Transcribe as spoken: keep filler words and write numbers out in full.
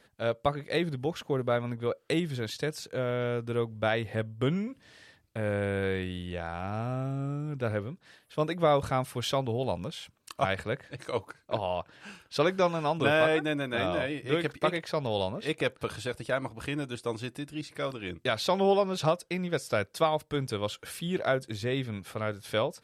Uh, pak ik even de boxscore erbij, want ik wil even zijn stats uh, er ook bij hebben. Uh, ja, daar hebben we hem. Dus, want ik wou gaan voor Sander Hollanders, oh, eigenlijk. Ik ook. Oh, zal ik dan een andere nee, pakken? Nee, nee, nee. Oh, nee. Ik, ik heb, pak ik, ik Sander Hollanders? Ik heb gezegd dat jij mag beginnen, dus dan zit dit risico erin. Ja, Sander Hollanders had in die wedstrijd twaalf punten, was vier uit zeven vanuit het veld.